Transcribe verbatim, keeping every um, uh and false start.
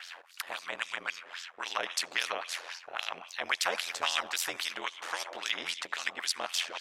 how men and women relate together. Um, and we're taking time to think into it properly, to kind of give as much